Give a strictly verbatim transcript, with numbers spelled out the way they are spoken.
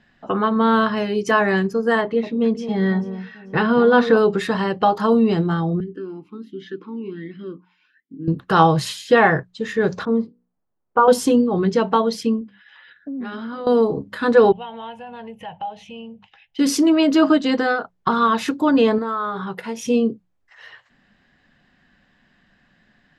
爸爸妈妈还有一家人坐在电视面前，然后那时候不是还包汤圆嘛，我们的风俗是汤圆，然后嗯搞馅儿，就是汤包心，我们叫包心，嗯，然后看着我爸妈在那里宰包心，就心里面就会觉得啊，是过年了，好开心。